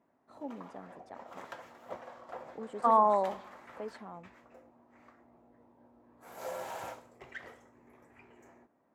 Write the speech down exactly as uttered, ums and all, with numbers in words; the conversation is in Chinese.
后面这样子讲话，我觉得这种非常。